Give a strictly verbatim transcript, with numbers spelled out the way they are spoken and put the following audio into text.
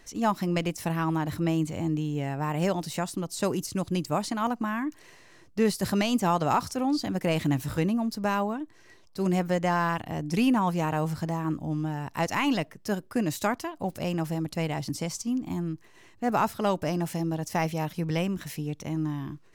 Jan ging met dit verhaal naar de gemeente en die uh, waren heel enthousiast omdat zoiets nog niet was in Alkmaar. Dus de gemeente hadden we achter ons en we kregen een vergunning om te bouwen. Toen hebben we daar uh, drieënhalf jaar over gedaan om uh, uiteindelijk te kunnen starten op één november tweeduizend zestien. En we hebben afgelopen één november het vijfjarig jubileum gevierd. En uh,